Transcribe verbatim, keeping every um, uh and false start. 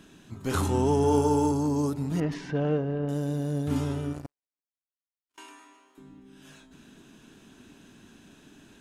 به خود مثل